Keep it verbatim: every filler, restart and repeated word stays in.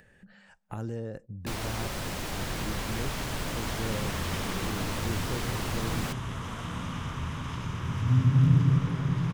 Ale bywa również, że jesteśmy